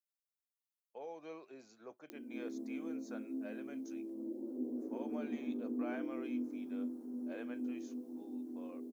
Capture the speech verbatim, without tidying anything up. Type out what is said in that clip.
Oakville is located near Stevenson Elementary, formerly a primary feeder elementary school for